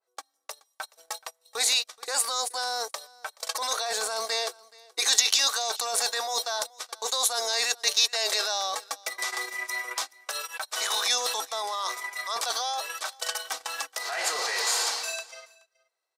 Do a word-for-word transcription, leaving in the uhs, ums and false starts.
うじ、安野さん。この会社さんで育児休暇を取らせてもうたお父さんがいるって聞いたんやけど、育休を取ったんはあんたか？